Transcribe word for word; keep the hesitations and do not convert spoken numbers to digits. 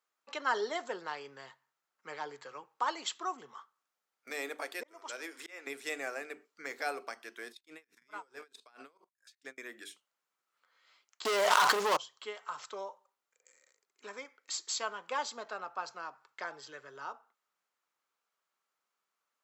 και ένα level να είναι μεγαλύτερο, πάλι έχεις πρόβλημα. Ναι, είναι πακέτο. Είναι όπως... Δηλαδή βγαίνει, βγαίνει, αλλά είναι μεγάλο πακέτο έτσι. Είναι δύο levels πάνω, ξεκλένει οι ρέγγες. Και ακριβώς. Και αυτό, δηλαδή, σε αναγκάζει μετά να πας να κάνεις level up.